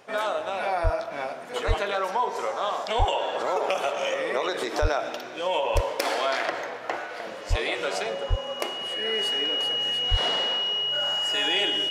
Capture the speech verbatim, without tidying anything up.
Nada, nada. nada. Te va a instalar un monstruo, ¿no? No. No, no que te instala. No. Bueno. Cediendo el centro. Sí, cediendo el centro. Cedel.